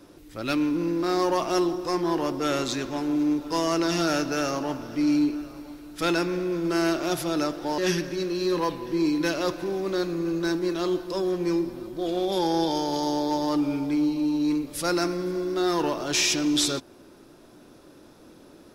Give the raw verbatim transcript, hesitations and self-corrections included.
فلما رأى القمر بازغا قال هذا ربي فلما أفل قال يهدني ربي لأكونن من القوم الضالين. فلما رأى الشمس